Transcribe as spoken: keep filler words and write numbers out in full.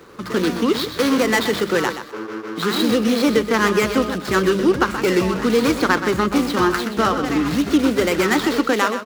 Entre les couches et une ganache au chocolat. Je suis obligée de faire un gâteau qui tient debout parce que le ukulélé sera présenté sur un support, donc j'utilise de la ganache au chocolat.